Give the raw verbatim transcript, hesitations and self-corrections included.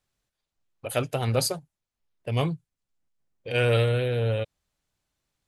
دخلت هندسة. تمام.